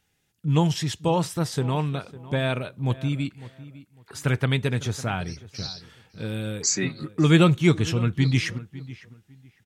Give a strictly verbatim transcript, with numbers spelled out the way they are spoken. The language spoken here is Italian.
non si sposta se non per motivi strettamente necessari. Cioè, eh, sì. Lo vedo anch'io che sono il più indisciplinato.